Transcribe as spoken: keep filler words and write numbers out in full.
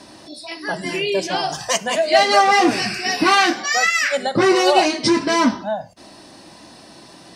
Yan yan! Kunin yung intrude na!